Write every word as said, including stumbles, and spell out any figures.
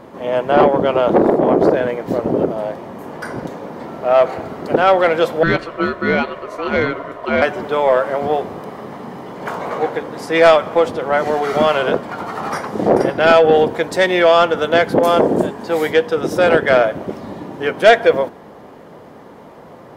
And now we're going to, oh, I'm standing in front of the eye. Uh, and now we're going to just walk outside the door, and we'll, we'll see how it pushed it right where we wanted it. And now we'll continue on to the next one until we get to the center guide. The objective of